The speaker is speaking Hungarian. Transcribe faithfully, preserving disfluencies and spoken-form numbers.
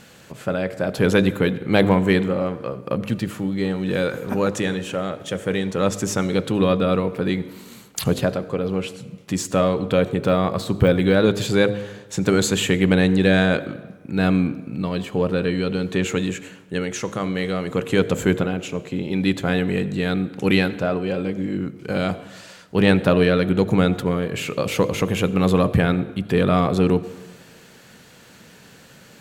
a felek, tehát hogy az egyik, hogy meg van védve a, a, a Beautiful Game, ugye volt ilyen is a Ceferintől, azt hiszem, még a túloldalról pedig, hogy hát akkor az most tiszta utat nyit a, a Superliga előtt, és azért szerintem összességében ennyire nem nagy horderejű a döntés, vagyis ugye még sokan még, amikor kijött a főtanácsnoki indítvány, ami egy ilyen orientáló jellegű, eh, orientáló jellegű dokumentum, és a so, sok esetben az alapján ítél az Európa